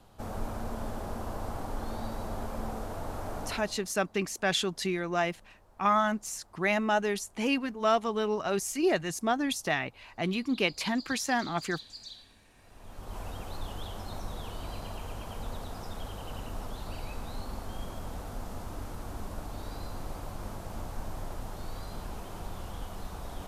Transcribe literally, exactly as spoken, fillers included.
touch of something special to your life. Aunts, grandmothers, they would love a little Osea this Mother's Day. And you can get ten percent off your